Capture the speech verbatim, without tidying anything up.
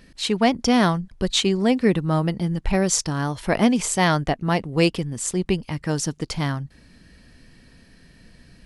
She went down, but she lingered a moment in the peristyle for any sound that might waken the sleeping echoes of the town.